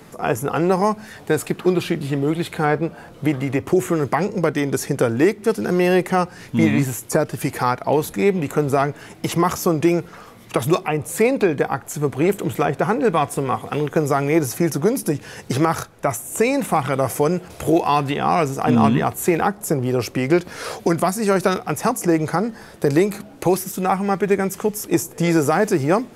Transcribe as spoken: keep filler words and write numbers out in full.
als ein anderer, denn es gibt unterschiedliche Möglichkeiten, wie die depotführenden Banken, bei denen das hinterlegt wird in Amerika, wie mhm. die dieses Zertifikat ausgeben. Die können sagen, ich mache so ein Ding, das nur ein Zehntel der Aktie verbrieft, um es leichter handelbar zu machen. Andere können sagen, nee, das ist viel zu günstig. Ich mache das Zehnfache davon pro R D R, also ein mhm. R D R zehn Aktien widerspiegelt. Und was ich euch dann ans Herz legen kann, den Link postest du nachher mal bitte ganz kurz, ist diese Seite hier.